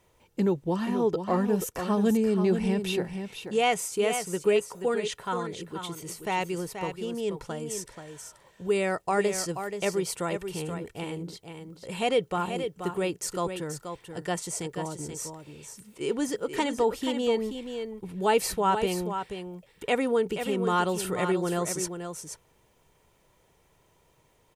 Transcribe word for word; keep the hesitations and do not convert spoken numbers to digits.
In a wild, in a wild artist, artist colony, colony in New Hampshire. New Hampshire. Yes, yes, yes, the Great yes, Cornish, the Great Colony, Cornish Colony, which is this fabulous, fabulous bohemian, bohemian place, place where artists where of artists every stripe, every came, stripe came, and, and headed by, headed by the great sculptor, great sculptor Augustus Saint Gaudens. It was a kind of bohemian, kind of bohemian wife-swapping. Wife everyone became everyone models became for everyone else's. For everyone else's